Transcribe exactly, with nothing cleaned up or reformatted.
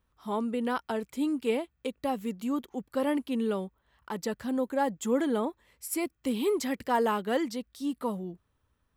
हम बिना अर्थिंग के एकटा विद्युत उपकरण किनलहुँ आ जखन ओकरा जोड़लहुँ से तेहन झटका लागल जे की कहू।